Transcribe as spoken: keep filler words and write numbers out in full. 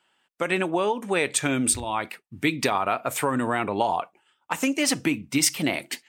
But in a world where terms like big data are thrown around a lot, I think there's a big disconnect